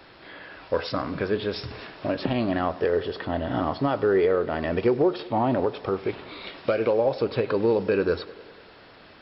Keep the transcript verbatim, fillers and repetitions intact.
or something, because it just, when it's hanging out there, it's just kind of, I don't know, it's not very aerodynamic. It works fine, it works perfect, but it'll also take a little bit of this